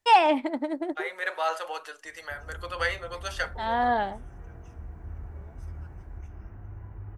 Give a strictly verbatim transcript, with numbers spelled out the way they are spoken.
भाई मेरे बाल से बहुत जलती थी मैं, मेरे को तो भाई, मेरे को तो शक हो गया था। हाँ।